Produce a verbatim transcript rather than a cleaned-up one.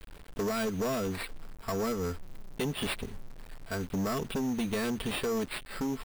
The ride was, however, interesting, as the mountain began to show its true